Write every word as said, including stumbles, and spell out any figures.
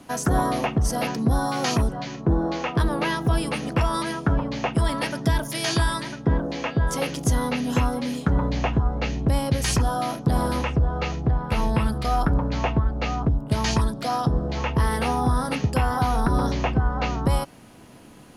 Slow, set the mode. I'm around for you when you call me. You ain't never gotta feel alone. Take your time when you hold me. Baby, slow down. Don't wanna go. Don't wanna go. I don't wanna go. Baby.